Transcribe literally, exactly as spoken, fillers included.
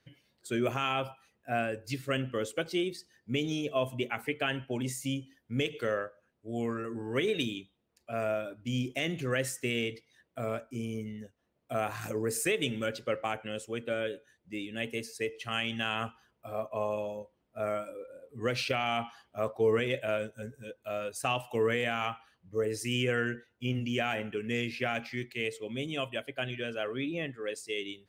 So you have uh, different perspectives. Many of the African policy makers will really uh, be interested uh, in uh, receiving multiple partners, whether the United States, China, uh, or uh, Russia, uh, Korea, uh, uh, uh, South Korea, Brazil, India, Indonesia, Turkey. So many of the African leaders are really interested in